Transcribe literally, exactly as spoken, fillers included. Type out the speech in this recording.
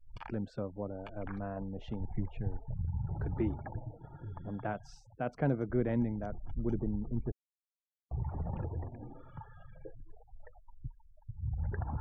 glimpse of what a, a man-machine future could be. And that's that's kind of a good ending that would have been interesting.